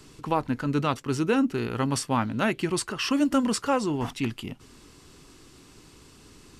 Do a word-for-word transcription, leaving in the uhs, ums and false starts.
Кватний кандидат в президенти Рамасвамі, да, який розка... що він там розказував тільки?